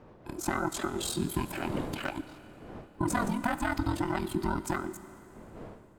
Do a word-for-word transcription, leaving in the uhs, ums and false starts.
想要尝试去参与看。我相信大家多多少少也许都有这样子